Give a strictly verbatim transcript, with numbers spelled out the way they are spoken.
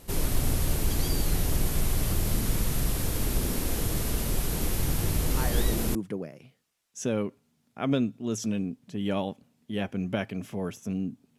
And moved away. So I've been listening to y'all yapping back and forth, and